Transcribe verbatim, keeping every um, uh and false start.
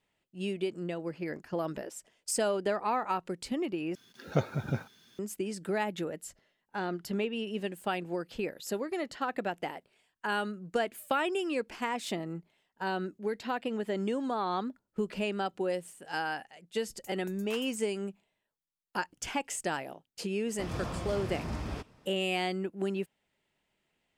you didn't know were here in Columbus. So there are opportunities, these graduates, um, to maybe even find work here. So we're going to talk about that. Um, but finding your passion, um, we're talking with a new mom who came up with uh, just an amazing uh, textile to use in her clothing. And when you